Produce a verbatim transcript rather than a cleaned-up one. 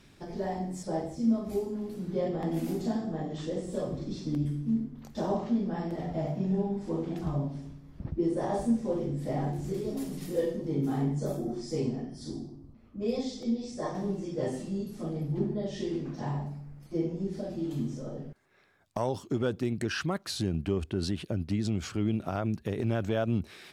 In einer kleinen Zwei-Zimmer-Wohnung, in der meine Mutter, meine Schwester und ich lebten, tauchten in meiner Erinnerung vor mir auf. Wir saßen vor dem Fernseher und hörten den Mainzer Hofsängern zu. Mehrstimmig sangen sie das Lied von dem wunderschönen Tag, der nie vergehen soll. Auch über den Geschmackssinn dürfte sich an diesen frühen Abend erinnert werden.